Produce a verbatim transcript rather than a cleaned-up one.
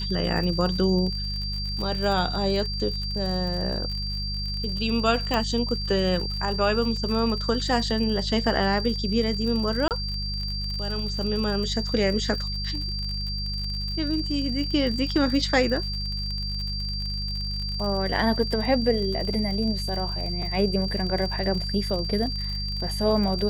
يعني برضو مرة عيطت في في دريم بارك عشان كنت على البوابة مصممة ما ادخلش عشان لا شايفة الألعاب الكبيرة دي من بره، وانا مصممة انا مش هدخل يعني مش هدخل. يا بنتي يهديكي يرضيكي مفيش فايدة. اه لا انا كنت بحب الادرينالين بصراحة، يعني عادي ممكن اجرب حاجة مخيفة وكده، بس هو موضوع